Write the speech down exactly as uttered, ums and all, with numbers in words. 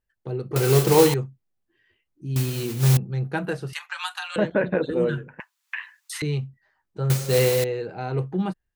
Palo por el otro hoyo. Y me me encanta eso, siempre mata a los enemigos de una. Sí, entonces, a los Pumas